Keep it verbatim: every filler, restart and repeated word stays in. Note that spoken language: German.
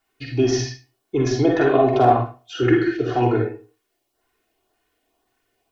bis ins Mittelalter zurückverfolgen.